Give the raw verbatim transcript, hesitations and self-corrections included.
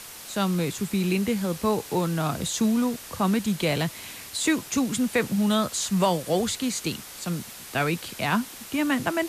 som Sofie Linde havde på under Zulu Comedy Gala. syv tusind fem hundrede Swarovski-sten, som der jo ikke er diamanter, men